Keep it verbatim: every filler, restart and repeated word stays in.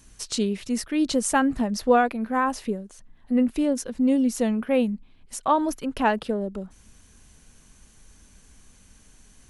Chief, these creatures sometimes work in grass fields and in fields of newly sown grain is almost incalculable.